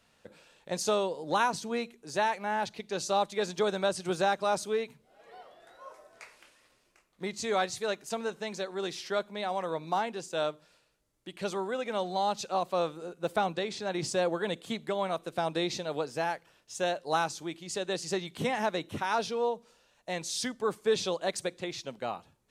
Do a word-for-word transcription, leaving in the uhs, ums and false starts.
And so last week, Zach Nash kicked us off. Did you guys enjoy the message with Zach last week? Me too. I just feel like some of the things that really struck me, I want to remind us of, because we're really going to launch off of the foundation that he said. We're going to keep going off the foundation of what Zach said last week. He said this. He said, you can't have a casual and superficial expectation of God.